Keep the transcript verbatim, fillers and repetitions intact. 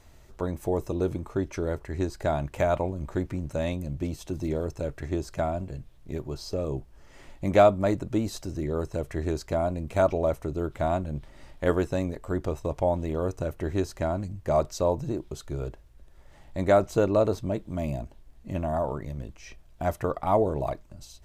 Bring forth a living creature after his kind, cattle and creeping thing and beast of the earth after his kind. And it was so. And God made the beast of the earth after his kind, and cattle after their kind, and everything that creepeth upon the earth after his kind. And God saw that it was good. And God said, Let us make man in our image, after our likeness,